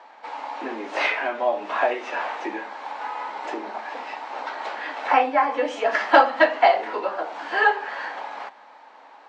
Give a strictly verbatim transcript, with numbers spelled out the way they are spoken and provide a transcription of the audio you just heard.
那你再来帮我们拍一下这个，这个拍一下就行了，别拍图。